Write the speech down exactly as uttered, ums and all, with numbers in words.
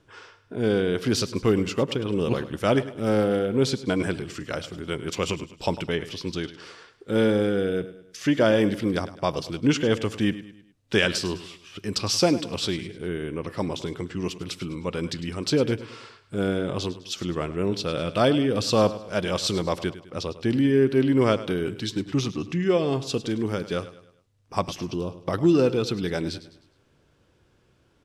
Øh, fordi jeg satte den på, inden vi skulle optage, og så nåede jeg bare ikke blive færdig. Øh, nu har jeg set den anden halvdel Free Guy, selvfølgelig. Den. Jeg tror, jeg så den prompt tilbage efter, sådan set. Øh, Free Guy er en af de film, jeg har bare været sådan lidt nysgerrig efter, fordi det er altid interessant at se, øh, når der kommer sådan en computerspilsfilm, hvordan de lige håndterer det. Øh, og så selvfølgelig Ryan Reynolds er, er dejlig, og så er det også simpelthen bare fordi, at, altså, det, er lige, det er lige nu her, at uh, Disney Plus er blevet dyrere, så det er nu her, at jeg har besluttet at bakke ud af det, og så vil jeg gerne lige se.